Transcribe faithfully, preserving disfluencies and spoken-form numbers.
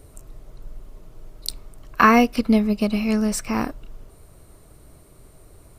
I could never get a hairless cat.